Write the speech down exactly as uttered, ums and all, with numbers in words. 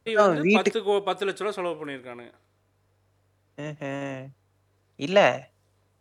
அதான் வந்து பத்து வீட்டுக் கோ பத்து லட்ச ரூவா செலவு பண்ணியிருக்கானுங்க. ம்ஹ்ம். இல்ல.